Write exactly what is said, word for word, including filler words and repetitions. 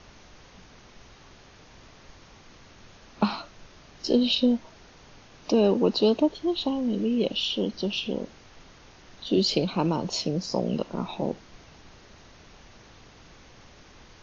啊，就是对，我觉得天杀美丽也是，就是剧情还蛮轻松的，然后